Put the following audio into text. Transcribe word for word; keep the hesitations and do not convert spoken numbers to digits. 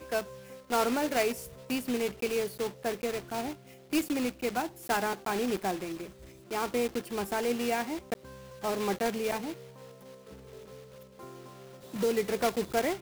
Cup normal rice तीस minute के लिए सोक करके रखा है। तीस मिनट के बाद सारा पानी निकाल देंगे। यहाँ पे कुछ मसाले लिया है और मटर लिया है। दो लीटर का कुकर है,